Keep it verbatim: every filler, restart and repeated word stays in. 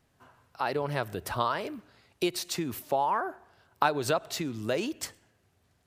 I don't have the time. It's too far. I was up too late.